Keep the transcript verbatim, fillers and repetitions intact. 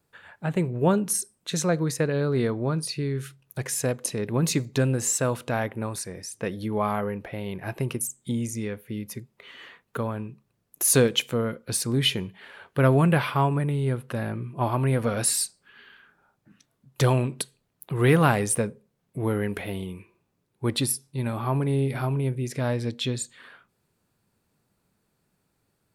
I think once, just like we said earlier, once you've accepted, once you've done the self-diagnosis that you are in pain, I think it's easier for you to go and search for a solution. But I wonder how many of them, or how many of us, don't realize that we're in pain. We're just, you know, how many, how many of these guys are just